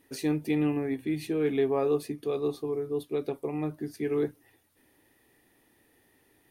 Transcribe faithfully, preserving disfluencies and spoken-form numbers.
La estación tiene un edificio elevado situado sobre dos plataformas que sirve de estación.